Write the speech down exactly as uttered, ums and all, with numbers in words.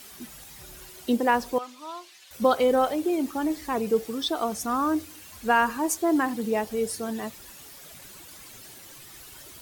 این پلتفرم‌ها با ارائه امکان خرید و فروش آسان و حذف محدودیت‌های سنتی